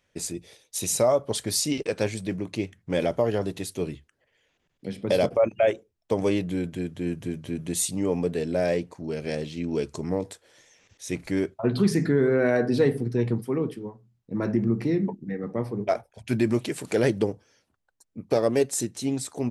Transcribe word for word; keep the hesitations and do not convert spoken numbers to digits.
Et c'est c'est ça, parce que si elle t'a juste débloqué, mais elle a pas regardé tes stories, Ouais, j'ai pas de elle a story. pas like, t'envoyé de, de, de, de, de, de signaux en mode elle like, ou elle réagit, ou elle commente, c'est que Ah, le truc, c'est que euh, déjà, il faut que tu aies qu'elle me follow, tu vois. Elle m'a débloqué, mais elle m'a pas follow. bah, pour te débloquer, il faut qu'elle aille dans paramètres, settings,